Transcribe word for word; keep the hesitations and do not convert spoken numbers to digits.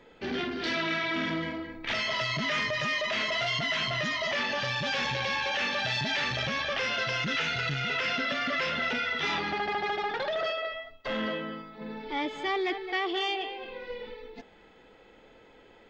ऐसा लगता है